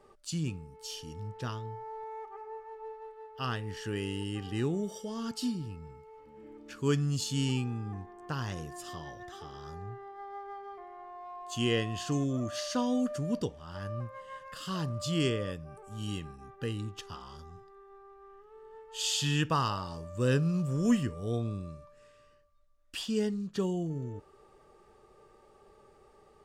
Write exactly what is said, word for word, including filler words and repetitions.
敬秦章。暗水流花径，春兴带草堂。简书烧竹短，看剑饮杯长。诗罢文武咏，扁舟